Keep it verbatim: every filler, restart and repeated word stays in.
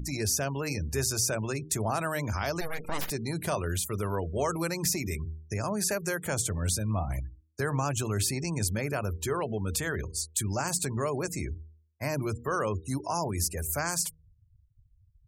the assembly and disassembly to honoring highly requested new colors for their award-winning seating, they always have their customers in mind. Their modular seating is made out of durable materials to last and grow with you. And with Burrow, you always get fast